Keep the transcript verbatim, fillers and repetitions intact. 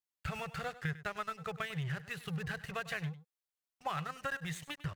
ପ୍ରଥମ ଥର କ୍ରେତାମାନଙ୍କ ପାଇଁ ରିହାତି ସୁବିଧା ଥିବା ଜାଣି ମୁଁ ଆନନ୍ଦରେ ବିସ୍ମିତ।